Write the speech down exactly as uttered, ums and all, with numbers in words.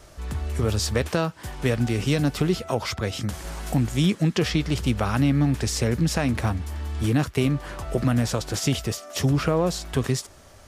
Über das Wetter werden wir hier natürlich auch sprechen und wie unterschiedlich die Wahrnehmung desselben sein kann, je nachdem, ob man es aus der Sicht des Zuschauers, Touristen